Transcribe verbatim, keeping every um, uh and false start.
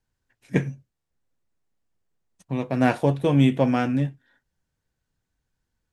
สำหรับอนาคตก็มีประมาณเนี้ย